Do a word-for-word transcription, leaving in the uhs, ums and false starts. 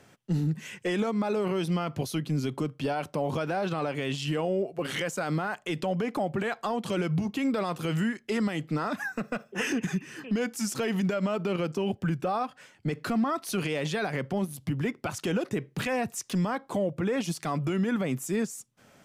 Et là, malheureusement, pour ceux qui nous écoutent, Pierre, ton rodage dans la région récemment est tombé complet entre le booking de l'entrevue et maintenant. Mais tu seras évidemment de retour plus tard. Mais comment tu réagis à la réponse du public? Parce que là, t'es pratiquement complet jusqu'en deux mille vingt-six.